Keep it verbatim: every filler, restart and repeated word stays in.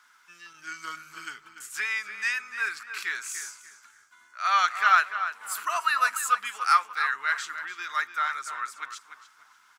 Dinikis. Oh god, it's probably like some people out there who actually really like dinosaurs, which